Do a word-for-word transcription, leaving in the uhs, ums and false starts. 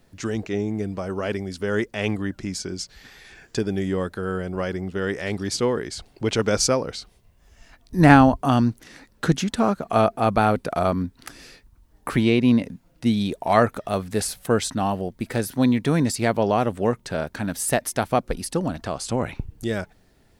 drinking and by writing these very angry pieces to the New Yorker and writing very angry stories, which are bestsellers. Now, um, could you talk uh, about um, creating the arc of this first novel? Because when you're doing this, you have a lot of work to kind of set stuff up, but you still want to tell a story. Yeah.